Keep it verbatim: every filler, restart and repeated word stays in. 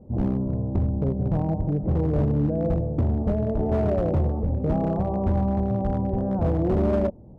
The coffee full of legs, and yeah, strong, yeah, I would.